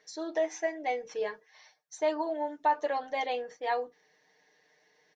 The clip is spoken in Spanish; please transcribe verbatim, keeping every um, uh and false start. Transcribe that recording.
su descendencia según un patrón de herencia autosómico.